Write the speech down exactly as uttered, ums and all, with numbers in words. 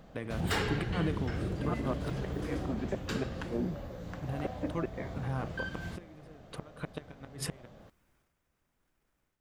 पड़ेगा क्योंकि ना देखो थोड़ा थोड़े हाँ थोड़ा खर्चा करना भी सही